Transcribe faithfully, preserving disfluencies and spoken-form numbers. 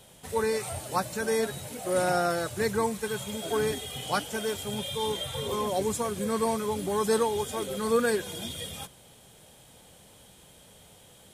করে বাচ্চাদের প্লেগ্রাউন্ড থেকে শুরু করে বাচ্চাদের সমস্ত অবসর বিনোদন এবং বড়দেরও অবসর বিনোদনের